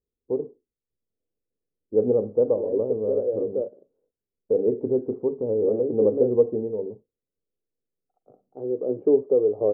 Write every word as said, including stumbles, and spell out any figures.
فورت يا ابني انا متابع يعني والله، انت بتابع يعني ما انت. يعني اكتب هيكتور فورت هيقول يعني لك ان انت مركزه ماشي. باك يمين والله. هنبقى نشوف طب الحوار